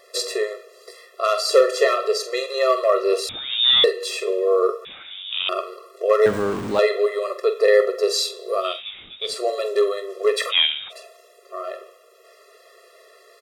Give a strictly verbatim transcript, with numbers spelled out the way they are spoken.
to uh, search out this medium or this niche or um, whatever label you want to put there, but this uh, this woman doing witchcraft, right?